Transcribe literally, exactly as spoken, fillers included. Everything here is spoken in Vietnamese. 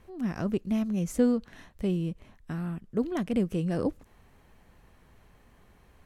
mà ở Việt Nam ngày xưa thì à, đúng là cái điều kiện ở Úc